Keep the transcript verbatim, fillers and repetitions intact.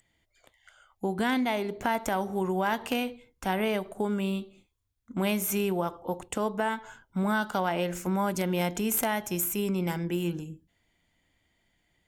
Uganda ilipata uhuru wake tarehe kumi mwezi wa Oktoba mwaka wa elfu moja mia tisa tisini na mbili.